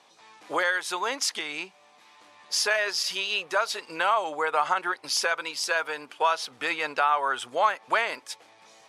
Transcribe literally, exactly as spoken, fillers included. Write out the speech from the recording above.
where Zelensky says he doesn't know where the one hundred seventy-seven plus billion dollars went